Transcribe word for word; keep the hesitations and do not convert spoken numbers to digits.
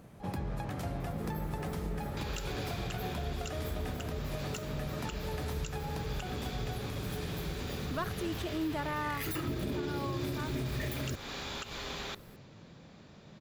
وقتی که این درخت